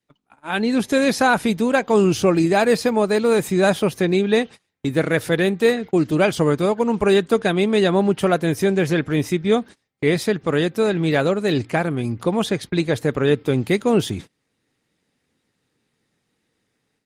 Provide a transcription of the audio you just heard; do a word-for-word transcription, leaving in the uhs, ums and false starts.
¿Han ido ustedes a Fitur a consolidar ese modelo de ciudad sostenible y de referente cultural, sobre todo con un proyecto que a mí me llamó mucho la atención desde el principio, que es el proyecto del Mirador del Carmen? ¿Cómo se explica este proyecto? ¿En qué consiste?